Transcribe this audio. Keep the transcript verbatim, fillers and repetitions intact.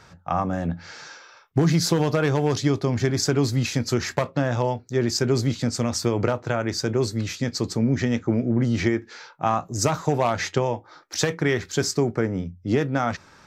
Amen. Boží slovo tady hovoří o tom, že když se dozvíš něco špatného, že když se dozvíš něco na svého bratra, když se dozvíš něco, co může někomu ublížit a zachováš to, překryješ přestoupení, jednáš